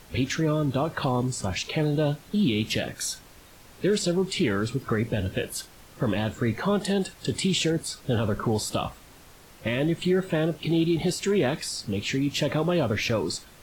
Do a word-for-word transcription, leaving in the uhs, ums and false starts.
patreon.com slash Canada EHX. There are several tiers with great benefits, from ad-free content to t-shirts and other cool stuff. And if you're a fan of Canadian History X, make sure you check out my other shows,